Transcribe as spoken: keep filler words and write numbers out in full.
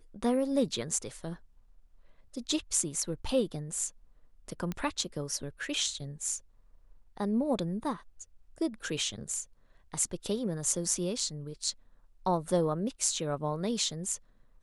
their religions differ. The gypsies were pagans, the Comprachicos were Christians, and more than that, good Christians, as became an association which, although a mixture of all nations,